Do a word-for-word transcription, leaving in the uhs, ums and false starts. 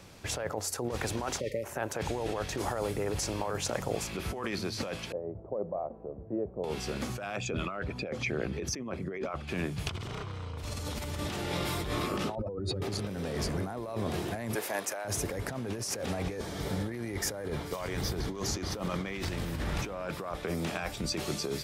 motorcycles to look as much like authentic World War Two Harley-Davidson motorcycles. The forties is such a toy box of vehicles and fashion and architecture, and it seemed like a great opportunity. All the motorcycles have been amazing, and I love them. I think they're fantastic. I come to this set and I get really excited. The audiences will see some amazing, jaw-dropping action sequences.